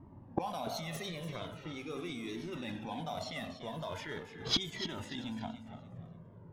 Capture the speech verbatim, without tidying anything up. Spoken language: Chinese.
广岛西飞行场是一个位于日本广岛县广岛市西区的飞行场。